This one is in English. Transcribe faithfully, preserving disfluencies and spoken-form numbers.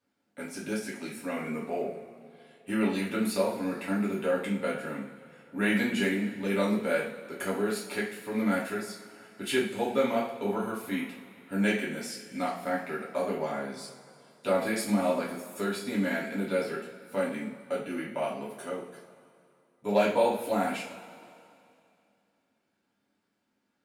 and sadistically thrown in the bowl. He relieved himself and returned to the darkened bedroom. Rain and Jane laid on the bed, the covers kicked from the mattress, but she had pulled them up over her feet, her nakedness not factored otherwise. Dante smiled like a thirsty man in a desert finding a dewy bottle of Coke. The light bulb flashed.